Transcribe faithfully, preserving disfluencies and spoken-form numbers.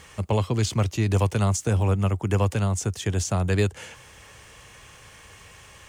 na Palachově smrti devatenáctého ledna roku devatenáct set šedesát devět.